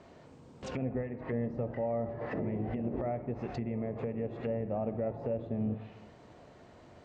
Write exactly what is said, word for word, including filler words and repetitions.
It's been a great experience so far. I mean, getting to practice at T D Ameritrade yesterday, the autograph session,